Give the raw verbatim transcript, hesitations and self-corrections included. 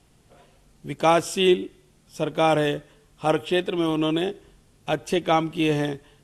विकासशील सरकार है, हर क्षेत्र में उन्होंने अच्छे काम किए हैं।